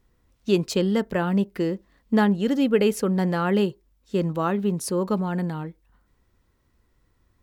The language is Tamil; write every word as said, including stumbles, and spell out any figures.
என் செல்லப் பிராணிக்கு நான் இறுதி விடை சொன்ன நாளே என் வாழ்வின் சோகமான நாள்.